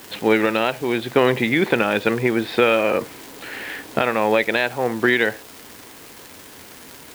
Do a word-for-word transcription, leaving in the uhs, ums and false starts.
believe it or not, who was going to euthanize him. He was, uh, I don't know, like an at-home breeder.